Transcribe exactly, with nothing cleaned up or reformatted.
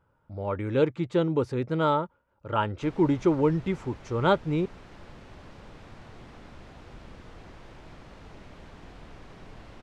Modular kitchen बसयतना रांदचे कूडीच्यो वण्टी फुटच्यो नात न्ही?